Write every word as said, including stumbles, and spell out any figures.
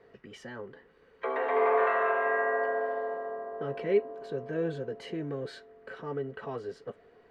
hippie sound. Okay, so those are the two most common causes of